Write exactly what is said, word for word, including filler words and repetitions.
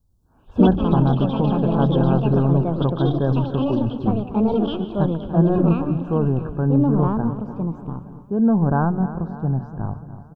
Smrt Pana Duchu se vyjadřil pro každého soudící. Tak energický člověk plný života jednoho rána prostě nevstal.